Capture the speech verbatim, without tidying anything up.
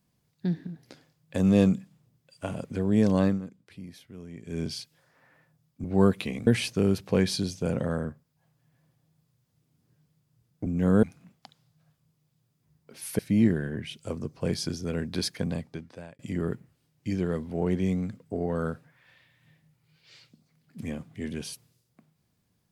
Mm-hmm. And then uh, the realignment piece really is working. Nourish those places that are nourishing fears of the places that are disconnected, that you're either avoiding or, you know, you're just